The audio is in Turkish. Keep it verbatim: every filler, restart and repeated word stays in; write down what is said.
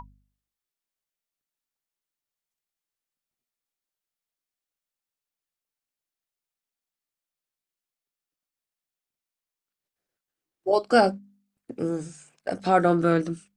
Vodka, ıı, pardon böldüm.